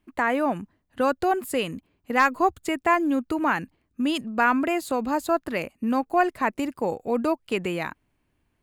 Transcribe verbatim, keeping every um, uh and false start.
ᱛᱟᱭᱚᱢ ᱨᱚᱛᱚᱱ ᱥᱮᱱ ᱨᱟᱜᱷᱚᱵ ᱪᱮᱛᱚᱱ ᱧᱩᱛᱩᱢᱟᱱ ᱢᱤᱫ ᱵᱟᱸᱵᱬᱮ ᱥᱚᱵᱷᱟᱥᱚᱫ ᱨᱮ ᱱᱚᱠᱚᱞ ᱠᱷᱟᱹᱛᱤᱨ ᱠᱚ ᱚᱰᱳᱠ ᱠᱮᱫᱮᱭᱟ ᱾